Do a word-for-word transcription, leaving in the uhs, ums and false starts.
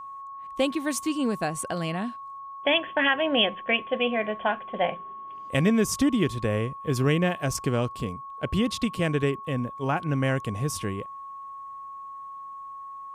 Thank you for speaking with us, Elena. Thanks for having me. It's great to be here to talk today. And in the studio today is Reina Esquivel King, a P H D candidate in Latin American history